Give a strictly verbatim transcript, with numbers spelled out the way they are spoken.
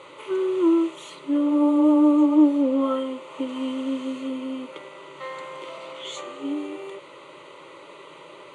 Snow White.